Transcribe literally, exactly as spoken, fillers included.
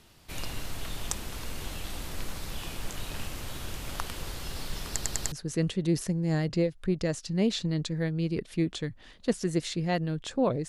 Was introducing the idea of predestination into her immediate future, just as if she had no choice.